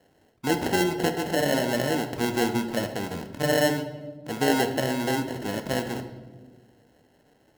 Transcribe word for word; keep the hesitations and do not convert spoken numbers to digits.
مثل كتسامل وجديد